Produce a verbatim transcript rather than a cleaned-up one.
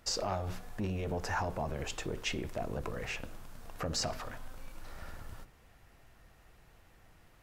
of being able to help others to achieve that liberation from suffering.